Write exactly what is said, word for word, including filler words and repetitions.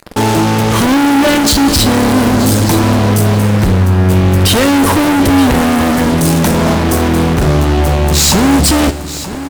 忽然之间，天昏地暗，世界。